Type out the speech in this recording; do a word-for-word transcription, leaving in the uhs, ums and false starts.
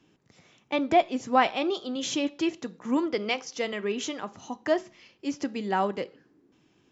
And that is why any initiative to groom the next generation of hawkers is to be lauded